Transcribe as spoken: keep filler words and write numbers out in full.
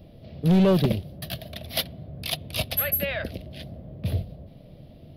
Reloading. Right there.